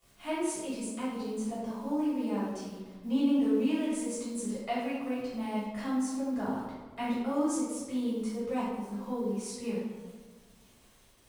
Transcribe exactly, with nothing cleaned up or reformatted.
Hence it is evidence that the holy reality, meaning the real existence of every great man, comes from God, and owes its being to the breath of the Holy Spirit.